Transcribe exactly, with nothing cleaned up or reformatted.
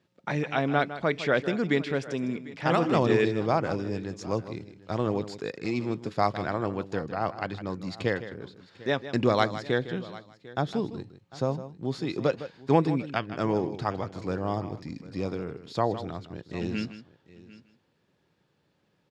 I, I'm not quite sure. I think it would be interesting. Kind I of don't know anything did. about it other than it's Loki. I don't know what's the, even with the Falcon. I don't know what they're about. I just know these characters. Yeah. And do I like these characters? Absolutely. So we'll see. But the one thing I, I will talk about this later on with the the other Star Wars announcement is. Mm-hmm.